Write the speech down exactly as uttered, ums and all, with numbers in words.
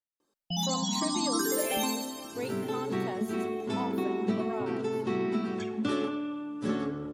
From trivial things, great contests often arise.